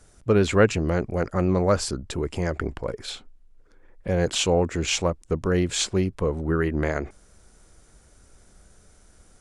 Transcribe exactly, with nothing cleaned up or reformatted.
but his regiment went unmolested to a camping place, and its soldiers slept the brave sleep of wearied men.